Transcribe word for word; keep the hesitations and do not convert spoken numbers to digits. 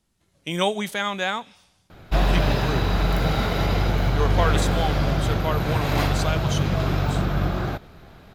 And you know what we found out? People grew. They were part of small groups. They're part of one-on-one discipleship groups.